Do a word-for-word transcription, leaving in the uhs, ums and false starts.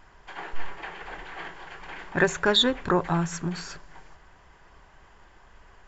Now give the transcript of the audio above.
расскажи про асмус